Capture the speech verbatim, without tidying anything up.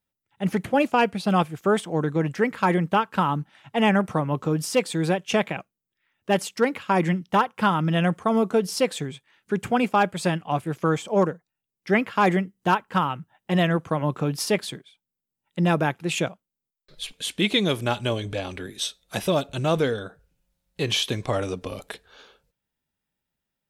And for twenty-five percent off your first order, go to drink hydrant dot com and enter promo code Sixers at checkout. That's drink hydrant dot com and enter promo code Sixers for twenty-five percent off your first order. drink hydrant dot com and enter promo code Sixers. And now back to the show. Speaking of not knowing boundaries, I thought another interesting part of the book